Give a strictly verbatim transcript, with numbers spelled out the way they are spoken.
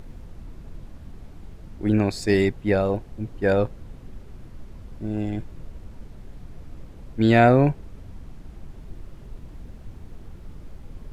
Uy, no sé, piado, un piado. Eh, miado.